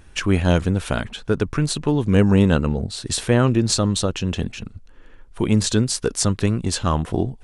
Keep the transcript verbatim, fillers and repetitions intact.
which we have in the fact that the principle of memory in animals is found in some such intention, for instance that something is harmful